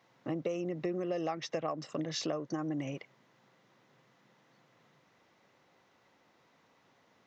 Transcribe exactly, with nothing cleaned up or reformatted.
Mijn benen bungelen langs de rand van de sloot naar beneden.